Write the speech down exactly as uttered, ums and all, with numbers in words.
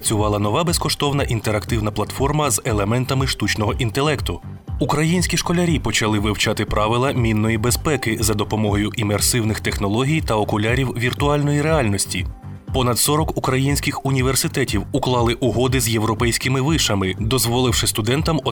Працювала нова безкоштовна інтерактивна платформа з елементами штучного інтелекту. Українські школярі почали вивчати правила мінної безпеки за допомогою імерсивних технологій та окулярів віртуальної реальності. Понад сорок українських університетів уклали угоди з європейськими вишами, дозволивши студентам